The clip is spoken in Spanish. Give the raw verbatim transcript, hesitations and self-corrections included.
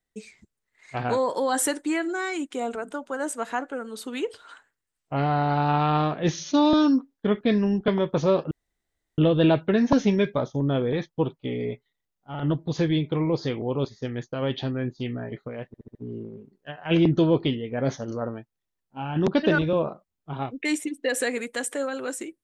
O, Ajá. o hacer pierna y que al rato puedas bajar pero no subir. Ah, eso creo que nunca me ha pasado. Lo de la prensa sí me pasó una vez porque ah, no puse bien, creo, los seguros y se me estaba echando encima y fue así. a- Alguien tuvo que llegar a salvarme. Ah, nunca he Pero, tenido. Ajá. ¿qué hiciste? O sea, ¿gritaste o algo así?